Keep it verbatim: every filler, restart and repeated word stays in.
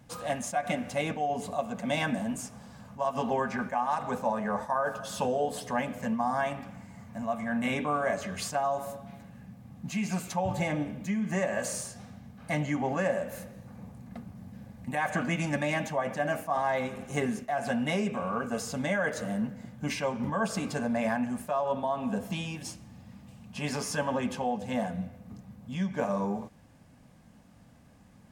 and second tables of the commandments. Love the Lord your God with all your heart, soul, strength, and mind, and love your neighbor as yourself. Jesus told him, do this, and you will live. And after leading the man to identify his as a neighbor, the Samaritan, who showed mercy to the man who fell among the thieves, Jesus similarly told him, you go